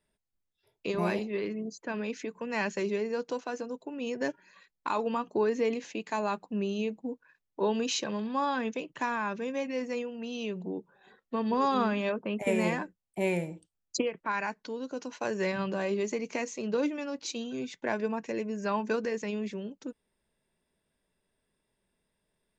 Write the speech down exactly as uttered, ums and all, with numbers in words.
Eu, às né? vezes, também fico nessa. Às vezes eu tô fazendo comida, alguma coisa, ele fica lá comigo, ou me chama, mãe, vem cá, vem ver desenho comigo. Mamãe, Hum, eu tenho que, né, É, é. ti- parar tudo que eu tô fazendo. Às vezes ele quer, assim, dois minutinhos pra ver uma televisão, ver o desenho junto.